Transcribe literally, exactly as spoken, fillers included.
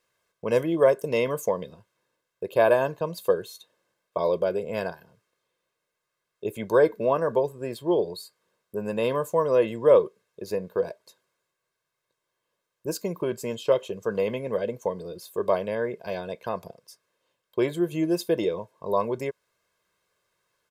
Whenever you write the name or formula, the cation comes first, followed by the anion. If you break one or both of these rules, then the name or formula you wrote is incorrect. This concludes the instruction for naming and writing formulas for binary ionic compounds. Please review this video along with the